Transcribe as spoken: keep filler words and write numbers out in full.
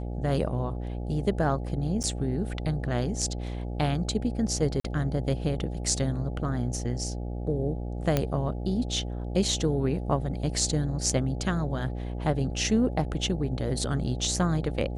They are either balconies, roofed and glazed, and to be considered under the head of external appliances, or they are each a story of an external semi-tower, having true aperture windows on each side of it.